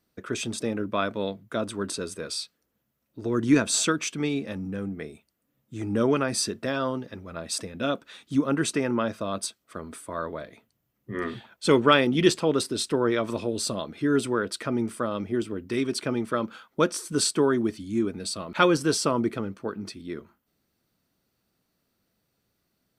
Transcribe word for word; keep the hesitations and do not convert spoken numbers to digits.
The Christian Standard Bible, God's Word says this, "Lord, you have searched me and known me. You know when I sit down and when I stand up. You understand my thoughts from far away." Mm. So, Ryan, you just told us the story of the whole psalm. Here's where it's coming from. Here's where David's coming from. What's the story with you in this psalm? How has this psalm become important to you?